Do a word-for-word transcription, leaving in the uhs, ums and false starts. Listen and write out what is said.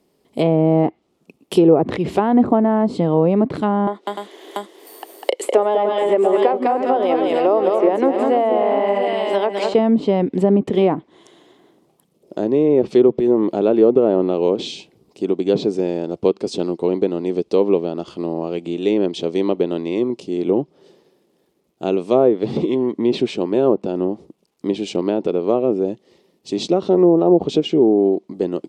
כאילו הדחיפה הנכונה, שרואים אותך, זאת אומרת, זה מורכב כמה דברים, לא, מצוינות זה רק שם שזה מטריה. אני אפילו פתאום עלה לי עוד רעיון לראש, כאילו בגלל שזה, לפודקאסט שלנו קוראים בינוני וטוב לו, ואנחנו הרגילים, הם שווים הבינוניים, כאילו, הלוואי, ואם מישהו שומע אותנו, מישהו שומע את הדבר הזה, שישלח לנו למה הוא חושב שהוא,